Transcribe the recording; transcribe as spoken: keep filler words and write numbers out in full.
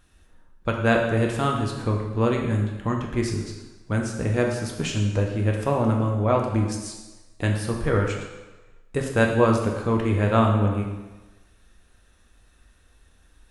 but that they had found his coat bloody and torn to pieces, whence they had a suspicion that he had fallen among wild beasts, and so perished, if that was the coat he had on when he